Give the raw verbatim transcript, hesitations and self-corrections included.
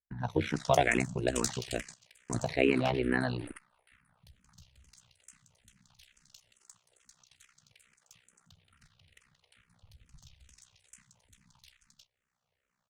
هخش اتفرج عليها كلها واشوفها. متخيل يعني ان انا ال...